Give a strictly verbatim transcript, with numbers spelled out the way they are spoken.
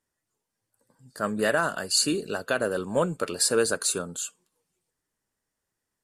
Canviarà així la cara del món per les seves accions.